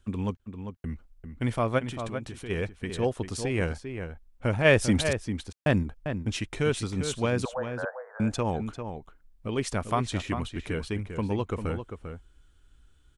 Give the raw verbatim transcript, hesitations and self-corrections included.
and look and look him. And if I venture to interfere, it's awful to see her. Her hair seems to seems to end, and she curses and swears away and talk. At least I fancy she must be cursing from the look of her.